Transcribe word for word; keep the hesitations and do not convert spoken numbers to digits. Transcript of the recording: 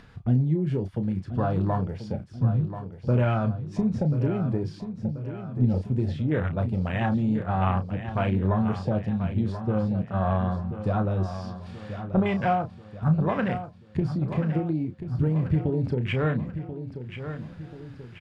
unusual for me to play longer sets. Mm-hmm. But um, since I'm doing this, you know, through this year, like in Miami, uh, I played longer sets in Houston, um, Dallas. I mean, uh, I'm loving it because you can really bring people into a journey.